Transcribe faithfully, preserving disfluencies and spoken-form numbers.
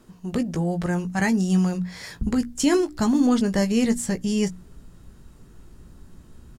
быть добрым, ранимым, быть тем, кому можно довериться и